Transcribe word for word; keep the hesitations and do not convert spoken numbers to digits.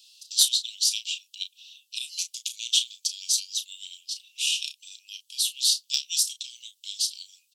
This was no exception, but I didn't make the connection until I saw this movie. I was like, oh shit, man, like, this was, that was the comic, basically.